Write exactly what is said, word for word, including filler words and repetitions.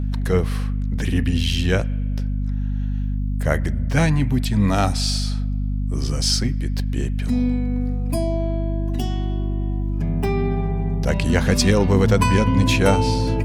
предков дребезжат. Когда-нибудь и нас засыпет пепел. Так я хотел бы в этот бедный час